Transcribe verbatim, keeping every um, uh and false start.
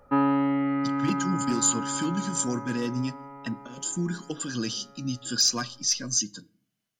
Ik weet hoeveel zorgvuldige voorbereidingen en uitvoerig overleg in dit verslag is gaan zitten.